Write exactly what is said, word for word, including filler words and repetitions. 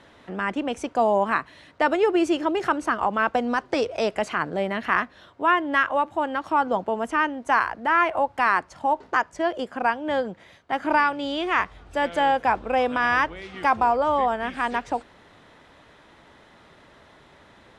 มาที่เม็กซิโกค่ะ ดับเบิลยู บี ซี เขามีคำสั่งออกมาเป็นมติเอกฉันท์เลยนะคะว่านวพลนครหลวงโปรโมชั่นจะได้โอกาสชกตัดเชือกอีกครั้งหนึ่งแต่คราวนี้ค่ะจะเจอกับเรมาร์ส กาบาโลนะคะนักชก